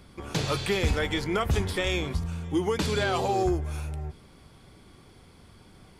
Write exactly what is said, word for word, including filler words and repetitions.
Again, like it's nothing changed. We went through that whole